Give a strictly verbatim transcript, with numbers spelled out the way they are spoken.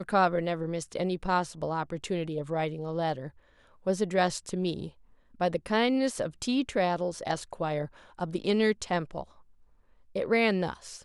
Carver never missed any possible opportunity of writing a letter, was addressed to me by the kindness of T. Traddles, Esquire, of the Inner Temple. It ran thus: